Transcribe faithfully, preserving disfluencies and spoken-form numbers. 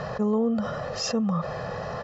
элон сама.